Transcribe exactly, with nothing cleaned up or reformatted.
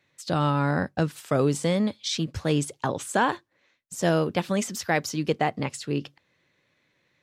star of Frozen. She plays Elsa. So definitely subscribe so you get that next week.